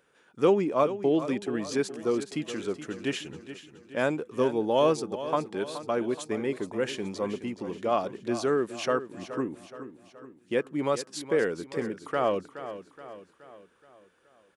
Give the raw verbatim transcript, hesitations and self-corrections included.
Though we ought boldly to resist those teachers of tradition, and though the laws of the pontiffs by which they make aggressions on the people of God deserve sharp reproof, yet we must spare the timid crowd